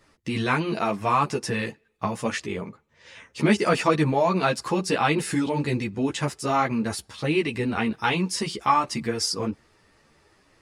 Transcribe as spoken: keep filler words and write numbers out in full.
die lang erwartete Auferstehung. Ich möchte euch heute Morgen als kurze Einführung in die Botschaft sagen, dass Predigen ein einzigartiges und